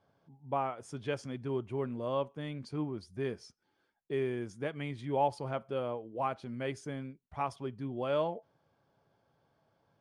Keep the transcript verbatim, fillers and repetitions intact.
by suggesting they do a Jordan Love thing too is this, is that means you also have to watch and Mason possibly do well.